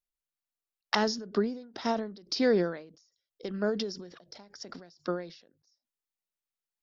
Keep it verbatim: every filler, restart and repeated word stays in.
As the breathing pattern deteriorates, it merges with ataxic respirations.